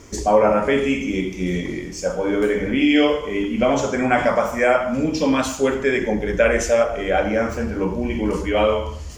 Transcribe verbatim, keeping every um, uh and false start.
Paola Rafetti, que, que se ha podido ver en el vídeo, eh, y vamos a tener una capacidad mucho más fuerte de concretar esa eh, alianza entre lo público y lo privado